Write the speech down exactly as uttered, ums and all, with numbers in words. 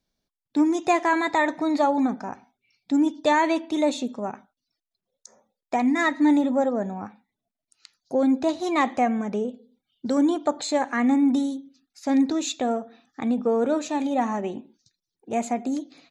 तुम्ही त्या कामात अडकून जाऊ नका. तुम्ही त्या व्यक्तीला शिकवा, त्यांना आत्मनिर्भर बनवा. कोणत्याही नात्यांमध्ये दोन्ही पक्ष आनंदी, संतुष्ट आणि गौरवशाली राहावे यासाठी